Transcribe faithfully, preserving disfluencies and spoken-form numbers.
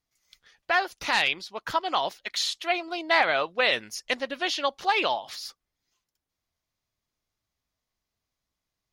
Both teams were coming off extremely narrow wins in the divisional playoffs.